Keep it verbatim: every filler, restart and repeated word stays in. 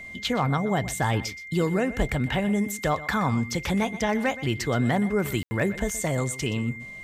Feature on our website, europa components dot com, to connect directly to a member of the Europa sales team.